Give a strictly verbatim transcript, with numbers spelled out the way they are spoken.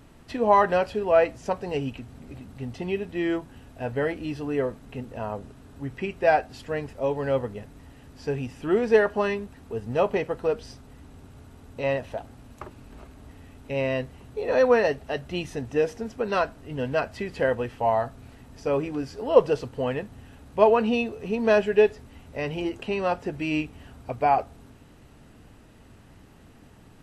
too hard, not too light, something that he could, he could continue to do uh, very easily, or can uh, repeat that strength over and over again. So he threw his airplane with no paper clips, and it fell. And you know, it went a, a decent distance, but not you know not too terribly far. So he was a little disappointed. But when he he measured it, and he it came up to be about